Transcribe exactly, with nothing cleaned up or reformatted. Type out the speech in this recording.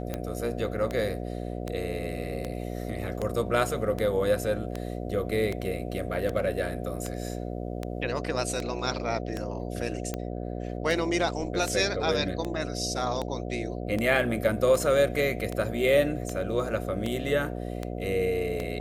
Entonces yo creo que eh, a corto plazo creo que voy a ser yo que, que quien vaya para allá entonces. Creo que va a ser lo más rápido, Félix. Bueno, mira, un placer Perfecto, haber bueno. conversado contigo. Genial, me encantó saber que, que estás bien. Saludos a la familia. Eh,